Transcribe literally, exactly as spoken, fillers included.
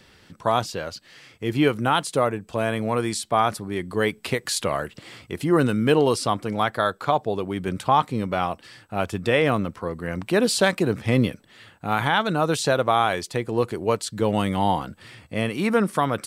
process. If you have not started planning, one of these spots will be a great kickstart. If you're in the middle of something like our couple that we've been talking about uh, today on the program, get a second opinion. Uh, have another set of eyes take a look at what's going on. And even from a